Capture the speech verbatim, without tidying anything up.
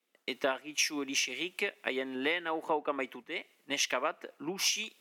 eta argitsu elixerik, haien lehen aurra maitute, neska bat, Lucy